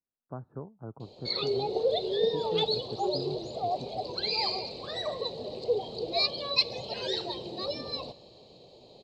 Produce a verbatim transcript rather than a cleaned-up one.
Paso al concepto de ciclo perceptivo específico.